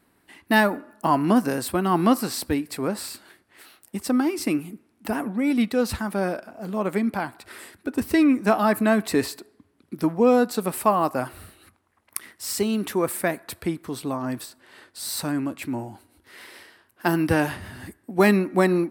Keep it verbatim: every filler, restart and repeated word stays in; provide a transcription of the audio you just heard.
Now, our mothers, when our mothers speak to us, it's amazing. That really does have a, a lot of impact. But the thing that I've noticed, the words of a father seem to affect people's lives so much more. And uh, when when